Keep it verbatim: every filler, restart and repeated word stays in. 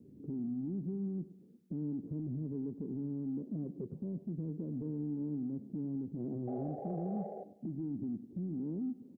to using, and come have a look at one at the classes I've got going on. Next one is my I R M program, begins in Q one.